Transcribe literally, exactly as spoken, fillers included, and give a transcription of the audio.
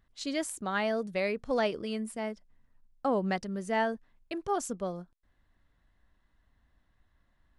She just smiled very politely and said, "Oh, mademoiselle, impossible."